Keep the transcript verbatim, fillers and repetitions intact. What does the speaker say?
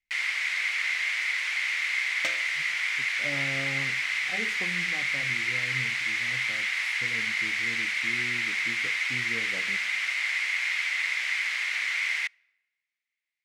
Euh, iPhone n'a pas déjà une intelligence artificielle intégrée depuis, depuis plusieurs années.